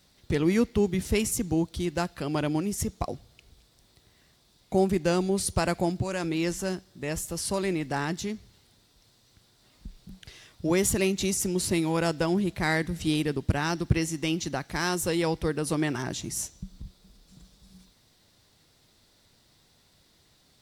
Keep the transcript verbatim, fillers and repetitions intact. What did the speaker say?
pelo YouTube e Facebook da Câmara Municipal. Convidamos para compor a mesa desta solenidade o excelentíssimo senhor Adão Ricardo Vieira do Prado, presidente da Casa e autor das homenagens.